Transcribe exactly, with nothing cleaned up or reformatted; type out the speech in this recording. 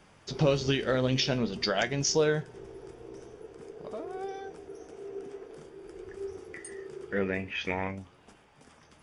Supposedly Erling Shen was a dragon slayer. What? Erling Schlong.